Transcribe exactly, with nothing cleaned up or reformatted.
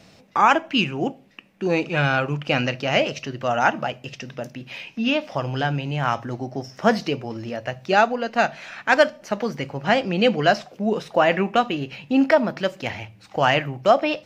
R P root two root के अंदर क्या है, x to the power R by x to the power P. ये formula मैंने आप लोगों को फर्स्ट डे बोल दिया था। क्या बोला था? अगर सपोज देखो भाई, मैंने बोला स्क्वायर रूट ऑफ ए, इनका मतलब क्या है, स्क्वायर रूट ऑफ ए